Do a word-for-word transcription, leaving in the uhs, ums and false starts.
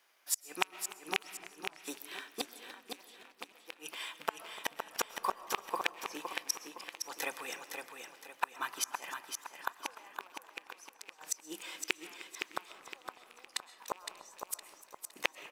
Potrebujem, potrebujem, potrebujem magister, magister, magister.